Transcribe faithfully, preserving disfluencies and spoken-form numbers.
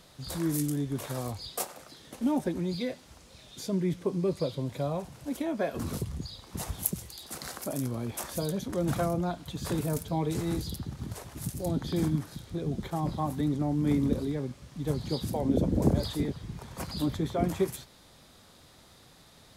It's a really, really good car. And I think when you get somebody who's putting bug flaps on the car, they care about them. But anyway, so let's run the car on that, just see how tidy it is. One or two little car part things, and I mean little, you have a, you'd have a job finding as I point out to you. One or two stone chips.